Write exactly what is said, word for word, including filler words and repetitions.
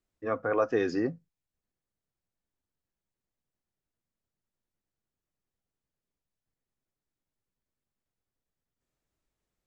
Io per la tesi?